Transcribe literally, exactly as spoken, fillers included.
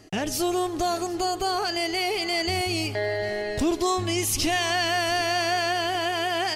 Erzurum dağında da leley leley kurdum iskelet.